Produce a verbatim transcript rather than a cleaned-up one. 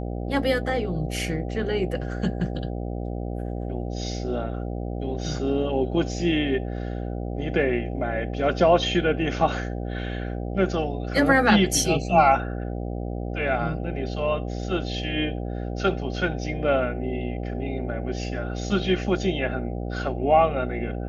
要不要带泳池之类的？泳池啊，泳池，我估计你得买比较郊区的地方，那种要不然买不起。对啊，那你说市区寸土寸金的，你肯定买不起啊。市区附近也很很旺啊，那个。